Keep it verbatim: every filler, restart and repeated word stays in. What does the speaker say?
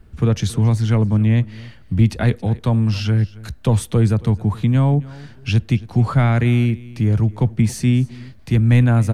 povedať, či súhlasíš alebo nie, byť aj o tom, že kto stojí za tou kuchyňou, že tí kuchári, tie rukopisy, tie mená za